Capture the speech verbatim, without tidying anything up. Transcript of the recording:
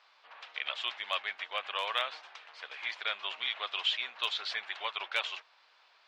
En las últimas veinticuatro horas se registran dos mil cuatrocientos sesenta y cuatro casos